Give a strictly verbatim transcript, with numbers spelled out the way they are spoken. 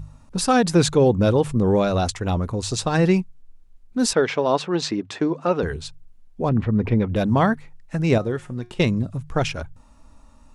Besides this gold medal from the Royal Astronomical Society, Miss Herschel also received two others, one from the King of Denmark and the other from the King of Prussia.